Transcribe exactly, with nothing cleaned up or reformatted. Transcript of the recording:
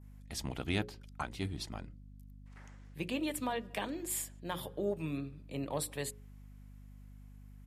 Es moderiert Antje Hüßmann. Wir gehen jetzt mal ganz nach oben in Ost-West.